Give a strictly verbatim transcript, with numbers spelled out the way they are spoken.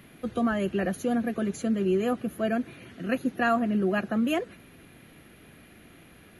toma de declaraciones, recolección de videos que fueron registrados en el lugar también.